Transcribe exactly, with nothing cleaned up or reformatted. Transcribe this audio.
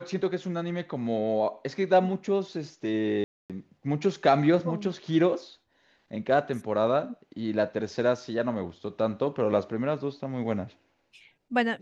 siento que es un anime como... Es que da muchos, este, muchos cambios, muchos giros en cada temporada. Y la tercera sí ya no me gustó tanto, pero las primeras dos están muy buenas. Bueno,